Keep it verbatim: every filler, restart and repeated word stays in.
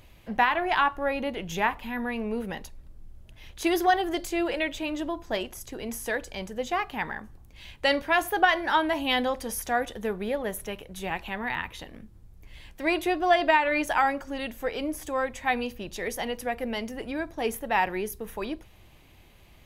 Battery-operated jackhammering movement. Choose one of the two interchangeable plates to insert into the jackhammer. Then press the button on the handle to start the realistic jackhammer action. Three triple A batteries are included for in-store Try Me features, and it's recommended that you replace the batteries before you